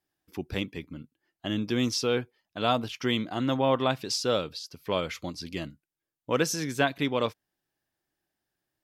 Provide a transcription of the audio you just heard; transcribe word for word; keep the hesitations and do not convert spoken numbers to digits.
for paint pigment, and in doing so, allow the stream and the wildlife it serves to flourish once again. Well, this is exactly what our